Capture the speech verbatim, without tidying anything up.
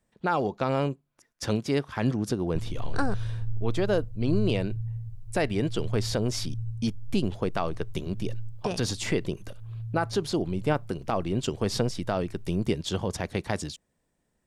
那我刚刚承接韩如这个问题哦，嗯，我觉得明年在联准会升息一定会到一个顶点，哦，这是确定的。那是不是我们一定要等到联准会升息到一个顶点之后，才可以开始